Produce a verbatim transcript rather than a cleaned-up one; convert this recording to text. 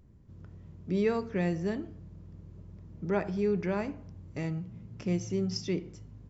Beo Crescent Bright Hill Drive and Caseen Street